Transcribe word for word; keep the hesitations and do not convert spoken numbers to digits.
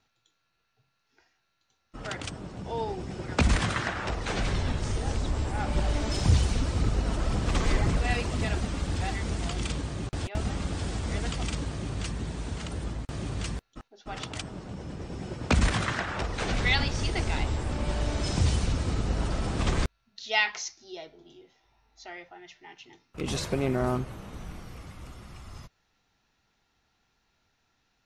Alright. Oh, my God. Wow. Okay, glad we can get a better yep. Here they come. Let's watch that. I barely see the guy. Jackski, I believe. Sorry if I mispronounced your name. He's just spinning around.